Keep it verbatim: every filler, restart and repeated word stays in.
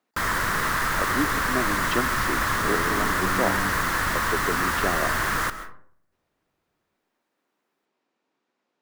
A group of men in jumpsuits walk along the dock of the Dhamijaya.